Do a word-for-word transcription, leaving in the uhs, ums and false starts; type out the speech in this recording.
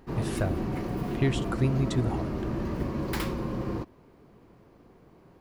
It fell, pierced cleanly to the heart.